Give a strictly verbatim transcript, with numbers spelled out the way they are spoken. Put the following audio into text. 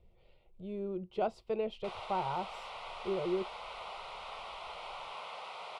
you just finished a class, you know, you're